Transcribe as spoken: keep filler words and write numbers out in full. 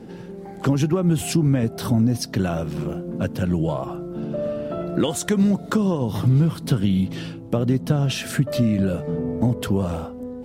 quand je dois me soumettre en esclave à ta loi, lorsque mon corps meurtri par des tâches futiles en toi